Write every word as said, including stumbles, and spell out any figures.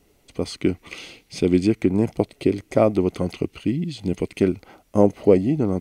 Parce que ça veut dire que n'importe quel cadre de votre entreprise, n'importe quel employé de l'entreprise,